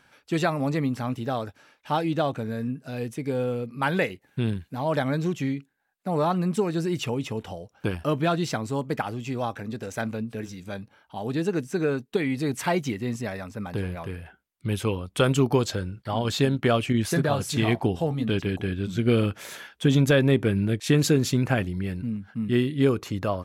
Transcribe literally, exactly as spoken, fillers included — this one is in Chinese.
就像王建民常提到的，他遇到可能呃这个满垒，嗯，然后两个人出局，那我要能做的就是一球一球投，对，而不要去想说被打出去的话，可能就得三分，得几分。好，我觉得这个这个对于这个拆解这件事来讲是蛮重要的。对对，没错，专注过程，然后先不要去思考结果，后面的结果。对对对，就这个最近在那本的《先胜心态》里面，嗯嗯、也也有提到，